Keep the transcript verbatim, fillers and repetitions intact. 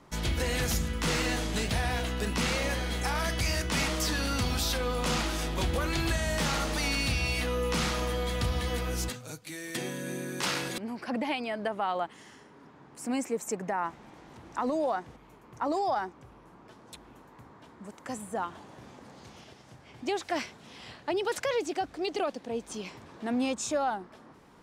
This really happened here. I can't be too sure, but one day I'll be yours again. Ну, когда я не отдавала? В смысле всегда? Алло! Алло! Вот коза. Девушка, а не подскажете, как к метро-то пройти? На мне чё?